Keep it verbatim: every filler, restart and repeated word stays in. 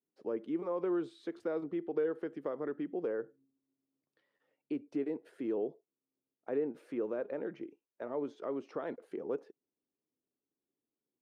Like, even though there was six thousand people there, fifty-five hundred people there, it didn't feel, I didn't feel that energy. And I was, I was trying to feel it.